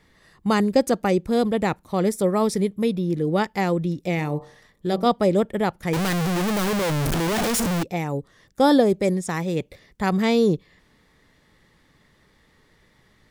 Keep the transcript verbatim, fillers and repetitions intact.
มันก็จะไปเพิ่มระดับคอเลสเตอรอลชนิดไม่ดีหรือว่า แอล ดี แอล แล้วก็ไปลดระดับไขมันดีให้น้อยลงหรือว่า เอช ดี แอล ก็เลยเป็นสาเหตุทำให้